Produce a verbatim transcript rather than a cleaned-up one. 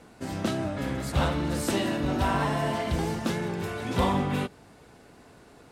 I'm the civilized. You won't be